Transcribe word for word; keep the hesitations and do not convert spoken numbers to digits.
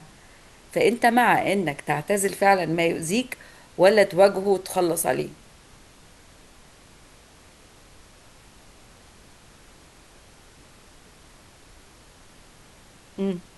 فانت مع انك تعتزل فعلا ما يؤذيك ولا تواجهه وتخلص عليه؟ مم.